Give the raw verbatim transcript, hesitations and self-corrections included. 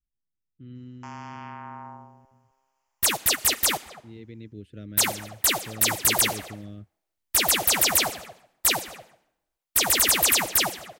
हम्म, ये भी नहीं पूछ रहा मैं, थोड़ा मुश्किल से पूछूंगा।